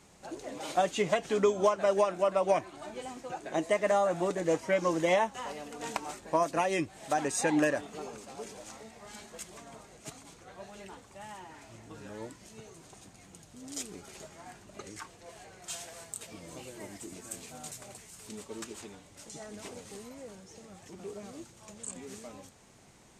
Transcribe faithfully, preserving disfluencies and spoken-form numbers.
Uh, she had to do one by one, one by one. And take it off and put the frame over there for drying by the sun later. Sini kau duduk sini. Duduk lah.